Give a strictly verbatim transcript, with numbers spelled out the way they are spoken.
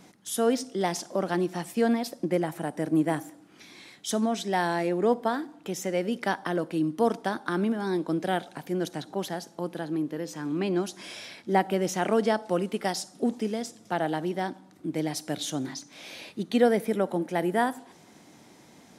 sois las organizaciones de la fraternidad. Somos la Europa que se dedica a lo que importa. A mí me van a encontrar haciendo estas cosas, otras me interesan menos, la que desarrolla políticas útiles para la vida de las personas. Y quiero decirlo con claridad,